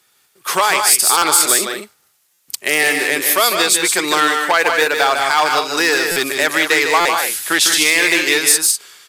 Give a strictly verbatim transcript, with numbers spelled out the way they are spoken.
Christ, honestly. And, and from this, we can learn quite a bit about how to live in everyday life. Christianity is